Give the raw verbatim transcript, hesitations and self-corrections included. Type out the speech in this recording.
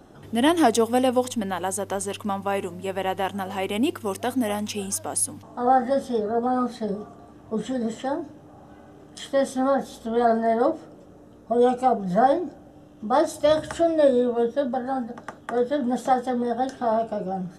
Նրան հաջողվել է ողջ մնալ ազատազրկման վայրում և վերադառնալ հայրենիք, որտեղ նրան չէին սպասում։ Ավարտեցի Ռոմանովսկի ուսուցիչը, չտեսնված տվյալներով, հոյակապ ձայն, բայց տեղ չունեի, որտեղ նստած եմ եղել քաղաքական։